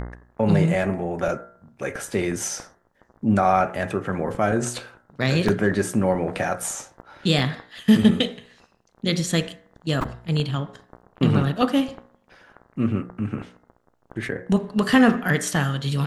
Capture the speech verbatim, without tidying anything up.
only Hmm. animal that like stays not anthropomorphized. They're Right? just, they're just normal cats. Yeah. Hmm. They're just like, yo, I need help. And we're Hmm. like, okay. Hmm. Hmm. For sure. What what kind of art style did you